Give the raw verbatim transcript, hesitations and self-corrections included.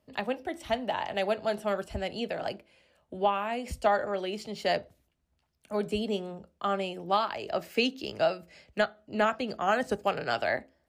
I wouldn't pretend that. And I wouldn't want someone to pretend that either. Like, why start a relationship or dating on a lie of faking, of not, not being honest with one another?